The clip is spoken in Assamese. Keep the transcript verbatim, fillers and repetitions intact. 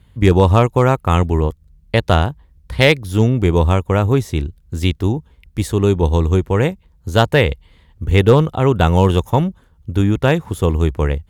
ব্যৱহাৰ কৰা কাঁড়বোৰত এটা ঠেক জোং ব্যৱহাৰ কৰা হৈছিল যিটো পিছলৈ বহল হৈ পৰে, যাতে ভেদন আৰু ডাঙৰ জখম দুয়োটাই সুচল হৈ পৰে।